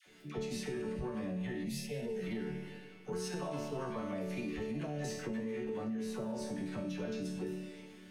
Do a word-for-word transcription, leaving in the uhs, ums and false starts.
But you say to the poor man, here, you stand over here, or sit on the floor by my feet. Have you guys created among yourselves and become judges with